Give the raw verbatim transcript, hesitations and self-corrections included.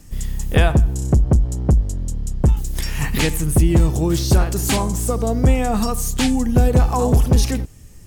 Ja. Rezensiere ruhig alte Songs, aber mehr hast du leider auch nicht ge